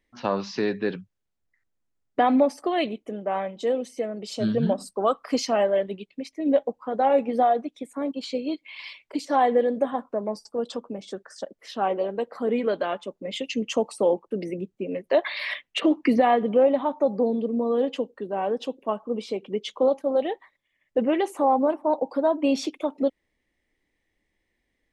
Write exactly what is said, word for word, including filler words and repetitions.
Tavsiye ederim. Ben Moskova'ya gittim daha önce. Rusya'nın bir Hı şehri hı. Moskova. Kış aylarında gitmiştim ve o kadar güzeldi ki sanki şehir kış aylarında, hatta Moskova çok meşhur kış, kış aylarında karıyla daha çok meşhur. Çünkü çok soğuktu bizi gittiğimizde. Çok güzeldi böyle, hatta dondurmaları çok güzeldi. Çok farklı bir şekilde çikolataları ve böyle salamları falan o kadar değişik tatları